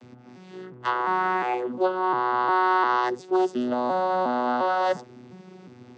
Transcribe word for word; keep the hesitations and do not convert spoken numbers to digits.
I once was lost.